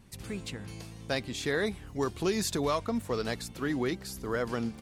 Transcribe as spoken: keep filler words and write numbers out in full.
preacher. Thank you, Sherry. We're pleased to welcome for the next three weeks the Reverend